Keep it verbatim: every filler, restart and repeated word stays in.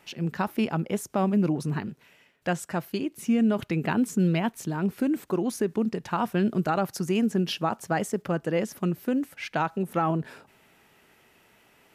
im Café am Essbaum in Rosenheim. Das Café zieren noch den ganzen März lang fünf große bunte Tafeln und darauf zu sehen sind schwarz-weiße Porträts von fünf starken Frauen.